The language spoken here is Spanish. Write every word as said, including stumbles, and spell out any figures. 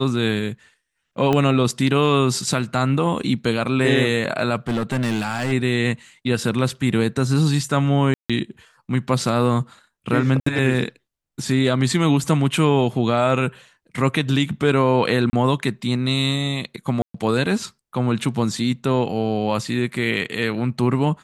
Los de... O bueno, los tiros saltando y pegarle Sí. a la pelota en el aire y hacer las piruetas. Eso sí está muy, muy pasado. Sí, sí, está buenísimo. Realmente, sí, a mí sí me gusta mucho jugar Rocket League, pero el modo que tiene como poderes, como el chuponcito o así de que eh, un turbo.